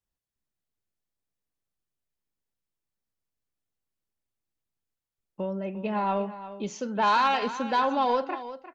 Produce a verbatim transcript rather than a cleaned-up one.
Pô, legal. Isso dá, isso dá uma outra